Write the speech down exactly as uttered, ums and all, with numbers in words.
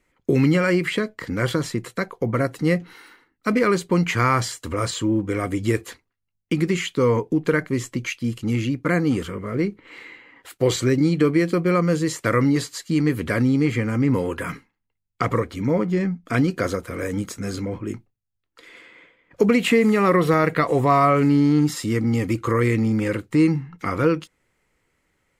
Uměla ji však nařasit tak obratně, aby alespoň část vlasů byla vidět. I když to utrakvističtí kněží pranířovali, v poslední době to byla mezi staroměstskými vdanými ženami móda. A proti módě ani kazatelé nic nezmohli. Obličej měla Rozárka oválný, s jemně vykrojenými rty a velký